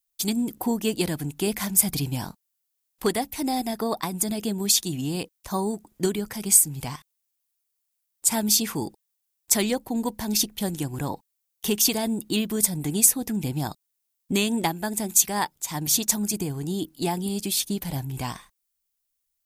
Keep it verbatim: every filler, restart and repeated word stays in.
는 고객 여러분께 감사드리며 보다 편안하고 안전하게 모시기 위해 더욱 노력하겠습니다. 잠시 후 전력 공급 방식 변경으로 객실 안 일부 전등이 소등되며 냉난방 장치가 잠시 정지되오니 양해해 주시기 바랍니다.